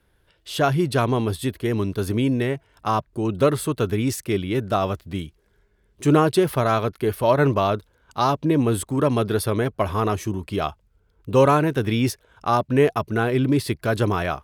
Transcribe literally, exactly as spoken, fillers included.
شاہی جامع مسجد کے منتظمین نے آپ کو درس و تدریس کے لیے دعوت دی، چنانچہ فراغت کے فوراً بعد آپ نے مذکورہ مدرسہ میں پڑھانا شروع کیا دوران تدریس آپ نے اپنا علمی سکہ جمایا.